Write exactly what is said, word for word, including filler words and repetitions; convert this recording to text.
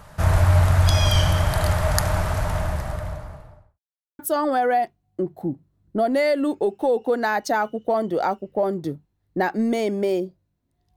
Atọ nwere nku nọ n'elu okooko na-acha akwụkwọ ndụ akwụkwọ ndụ na mmemme.